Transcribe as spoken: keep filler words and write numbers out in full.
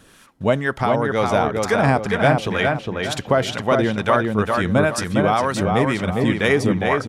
When your power, when your goes, power out, goes out, it's going to happen eventually. eventually. Just a question of whether you're in the dark for a few minutes, a few hours, or maybe even a few days or more.